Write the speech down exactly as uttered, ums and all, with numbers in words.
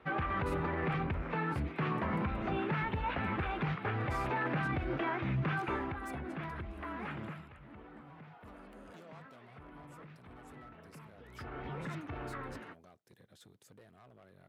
Alltid redas ut, för det är en allvarliga